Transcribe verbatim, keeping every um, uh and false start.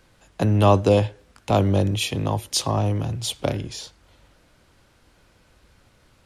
another dimension of time and space.